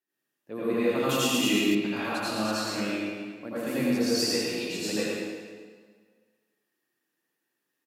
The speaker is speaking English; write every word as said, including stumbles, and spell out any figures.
There will be a punch to you and perhaps some ice cream when fingers are sticky to lip.